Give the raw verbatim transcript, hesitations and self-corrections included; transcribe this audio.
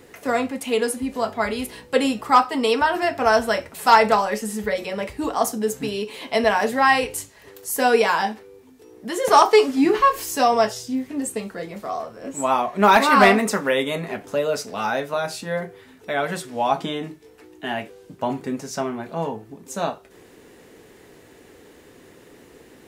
throwing potatoes at people at parties, but he cropped the name out of it, but I was like, five dollars, this is Reagan. Like, who else would this be? And then I was right. So, yeah. This is all things, you have so much, you can just thank Reagan for all of this. Wow. No, I actually wow. ran into Reagan at Playlist Live last year. Like, I was just walking, and I like, bumped into someone, I'm like, oh, what's up?